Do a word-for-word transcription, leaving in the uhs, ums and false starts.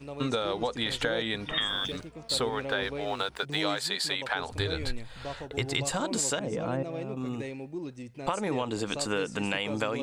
The, what the Australian saw a day of Warner that the I C C panel didn't. It, it's hard to say. I, um, part of me wonders if it's the, the name value.